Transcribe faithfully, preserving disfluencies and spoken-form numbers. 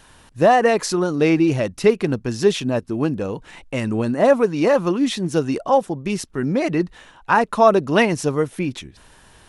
That excellent lady had taken a position at the window, and whenever the evolutions of the awful beast permitted, I caught a glance of her features.